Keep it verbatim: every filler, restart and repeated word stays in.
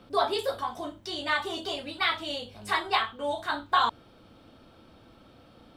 ด่วนที่สุดของคุณกี่นาทีกี่วินาทีฉันอยากรู้คำตอบ